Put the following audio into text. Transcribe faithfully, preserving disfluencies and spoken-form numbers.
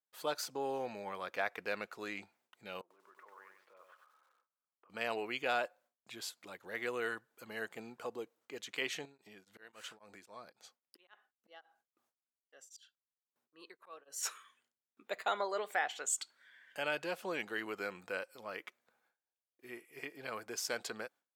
flexible, more like academically, you know, liberatory and stuff. But man, what we got, just like regular American public education, is very much along these lines. Yeah, yeah. Just meet your quotas. Become a little fascist. And I definitely agree with him that, like, it, it, you know, this sentiment